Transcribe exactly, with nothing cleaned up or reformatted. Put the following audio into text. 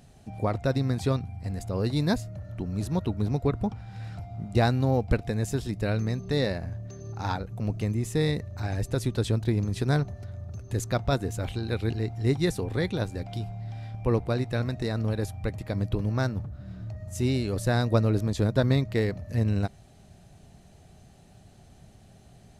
cuarta dimensión en estado de jinas, tú mismo, tu mismo cuerpo, ya no perteneces literalmente a, a, como quien dice, a esta situación tridimensional. Te escapas de esas leyes o reglas de aquí, por lo cual literalmente ya no eres prácticamente un humano. Sí, o sea, cuando les mencioné también que en la